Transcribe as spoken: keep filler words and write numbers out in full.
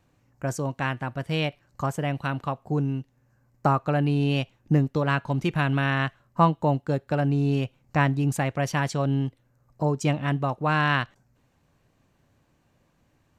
กระทรวงการต่างประเทศขอแสดงความขอบคุณต่อกรณีหนึ่งตุลาคมที่ผ่านมาฮ่องกงเกิดกรณีการยิงใส่ประชาชนโอเจียงอันบอกว่า